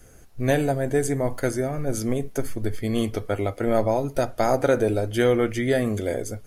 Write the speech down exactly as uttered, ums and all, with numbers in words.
Nella medesima occasione Smith fu definito per la prima volta "padre della geologia inglese".